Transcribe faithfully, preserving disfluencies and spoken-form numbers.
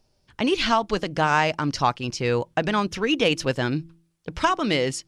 I need help with a guy I'm talking to. I've been on three dates with him. The problem is